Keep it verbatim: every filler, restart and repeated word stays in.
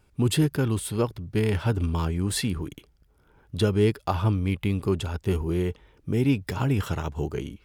مجھے کل اس وقت بے حد مایوسی ہوئی جب ایک اہم میٹنگ کو جاتے ہوئے میری گاڑی خراب ہو گئی۔